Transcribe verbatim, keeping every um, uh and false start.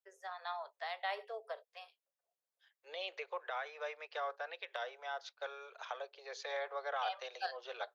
जाना होता है, डाई तो करते हैं। नहीं देखो डाई वाई में क्या होता है ना कि डाई में आजकल हालांकि जैसे ऐड वगैरह आते हैं, लेकिन मुझे लगता